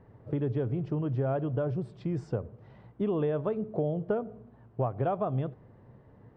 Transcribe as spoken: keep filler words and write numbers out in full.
Feira dia vinte e um no Diário da Justiça e leva em conta o agravamento